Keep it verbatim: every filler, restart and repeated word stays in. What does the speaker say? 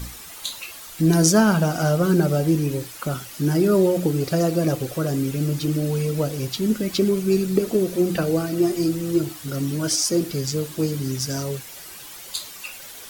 Nazaala abaana babiri bokka naye owookubiri tayagala kukola mirimu gimuweebwa ekintu ekimuviiriddeko okuntawaanya ennyo nga muwa ssente ez'okwebezaawo.